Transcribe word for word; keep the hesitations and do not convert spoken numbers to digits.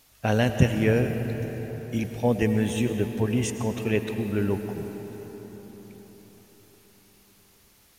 À l'intérieur, il prend des mesures de police contre les troubles locaux.